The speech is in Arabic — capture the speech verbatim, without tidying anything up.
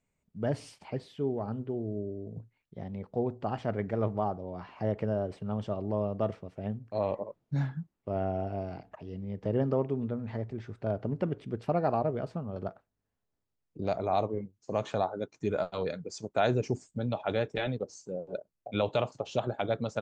بس تحسه عنده يعني قوة عشر رجالة في بعض، هو حاجة كده بسم الله ما شاء الله ضرفة، فاهم؟ اه. ف يعني تقريبا ده برضه من ضمن الحاجات اللي شفتها. طب انت بت- بتتفرج على العربي اصلا ولا لا؟ لا العربي ما بتفرجش على حاجات كتير قوي يعني، بس كنت عايز اشوف منه حاجات يعني، بس آه، لو تعرف ترشح لي حاجات مثلا